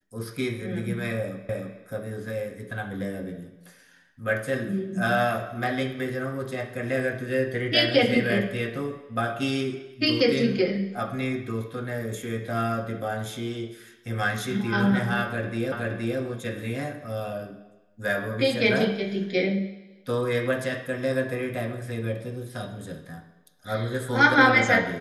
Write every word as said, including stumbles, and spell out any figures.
उसकी जिंदगी हम्म। में कभी उसे इतना मिलेगा भी नहीं। बट चल, हम्म। आ, मैं लिंक भेज रहा हूँ, वो चेक कर ले, अगर तुझे तेरी ठीक टाइमिंग है, सही ठीक है, बैठती है तो। बाकी दो ठीक है, तीन ठीक है। अपनी दोस्तों ने, श्वेता, दीपांशी, हिमांशी, हाँ, तीनों ने हाँ हाँ। कर दिया कर दिया, वो चल रही है। आ, वैभव भी ठीक चल है, रहा ठीक है। है, ठीक है। तो एक बार चेक कर ले, अगर तेरी टाइमिंग सही बैठती है तो साथ में चलते हैं। और मुझे फोन हाँ, हाँ, करके मैं बता साथ। दियो।